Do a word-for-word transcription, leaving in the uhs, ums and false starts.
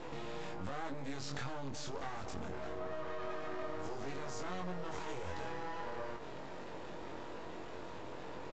wagen wir es kaum zu atmen, wo weder Samen noch Erde